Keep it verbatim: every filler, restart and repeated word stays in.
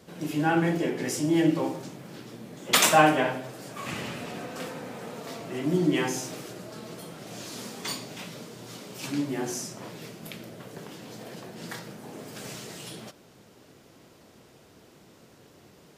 Y finalmente el crecimiento estalla de niñas, niñas